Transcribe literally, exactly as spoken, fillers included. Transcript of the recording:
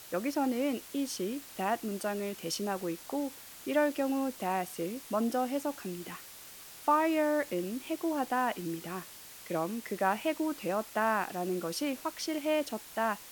여기서는 it이 that 문장을 대신하고 있고 이럴 경우 that을 먼저 해석합니다. fire은 해고하다입니다. 그럼 그가 해고되었다 라는 것이 확실해졌다